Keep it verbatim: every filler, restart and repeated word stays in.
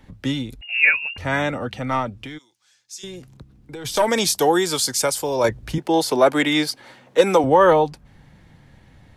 B, can or cannot do. See, there's so many stories of successful like people, celebrities in the world,